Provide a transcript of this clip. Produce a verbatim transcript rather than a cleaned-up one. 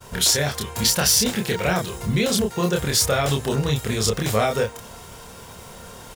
O certo está sempre quebrado, mesmo quando é prestado por uma empresa privada